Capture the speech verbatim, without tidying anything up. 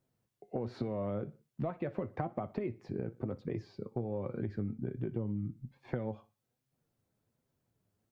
Och så verkar folk tappa aptit på något vis. Och liksom de får